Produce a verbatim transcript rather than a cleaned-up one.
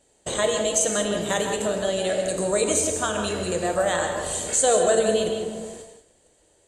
How do you make some money and how do you become a millionaire in the greatest economy we have ever had? So whether you need